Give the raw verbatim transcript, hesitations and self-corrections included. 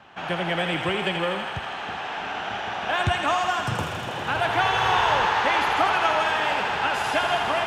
Giving him any breathing room. Erling Haaland! And a goal! He's put it away! A celebration!